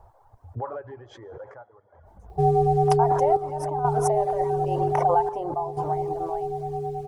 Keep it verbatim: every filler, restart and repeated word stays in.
What do they do this year? They can't do it now. Uh, D E R B just came out and said that they're going to be collecting balls randomly.